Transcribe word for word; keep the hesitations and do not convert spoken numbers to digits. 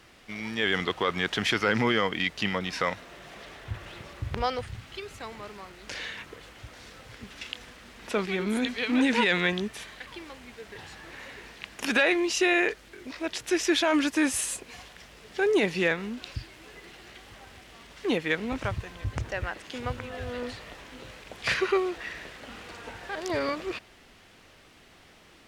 Nie wiem dokładnie, czym się zajmują i kim oni są. Mormonów. Kim są Mormoni? Co wiemy? Nie wiemy. Nie wiemy nic. A kim mogliby być? Wydaje mi się, znaczy coś słyszałam, że to jest, no nie wiem. Nie wiem, naprawdę nie wiem. Temat, kim mogliby być? Nie wiem.